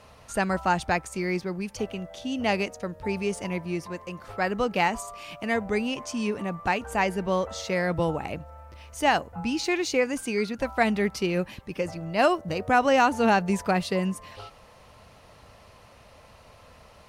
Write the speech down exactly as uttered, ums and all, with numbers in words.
Summer Flashback series where we've taken key nuggets from previous interviews with incredible guests and are bringing it to you in a bite-sizable, shareable way. So be sure to share the series with a friend or two because you know they probably also have these questions.